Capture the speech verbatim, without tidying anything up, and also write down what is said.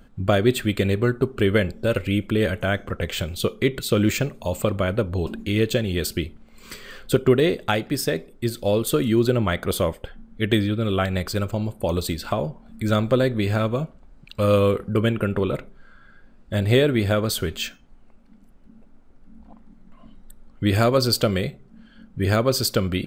by which we can able to prevent the replay attack protection. So it solution offered by the both A H and E S P. So today IPsec is also used in a Microsoft. It is used in a Linux in a form of policies. How? Example, like we have a, a domain controller, and here we have a switch. We have a system A, we have a system B,